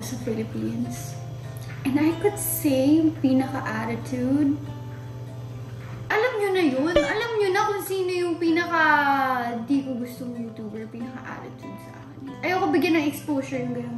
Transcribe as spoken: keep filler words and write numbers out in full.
sa Philippines. And I could say, pinaka-attitude. Alam nyo na yun. Alam nyo na kung sino yung pinaka di ko gustong YouTuber, pinaka-attitude sa akin. Ayoko bigyan ng exposure yung ganyan.